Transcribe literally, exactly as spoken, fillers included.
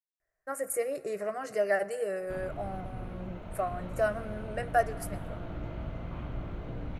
Non, cette série et vraiment je l'ai regardée, heu, en enfin littéralement même pas deux semaines, quoi.